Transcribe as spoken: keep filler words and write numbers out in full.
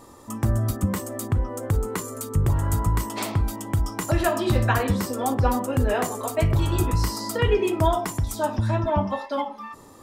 Aujourd'hui, je vais te parler justement d'un bonheur. Donc en fait, quel est le seul élément qui soit vraiment important